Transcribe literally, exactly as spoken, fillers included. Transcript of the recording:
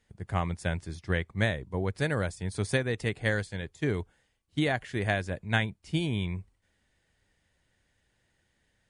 The common sense is Drake may. But what's interesting, so say they take Harrison at two, he actually has at nineteen